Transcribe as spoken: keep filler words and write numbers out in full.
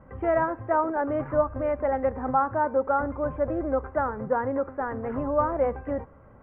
Siraj town अमीर चौक में cylinder धमाका, दुकान को शदीद नुकसान, जानी नुकसान नहीं हुआ। रेस्क्यू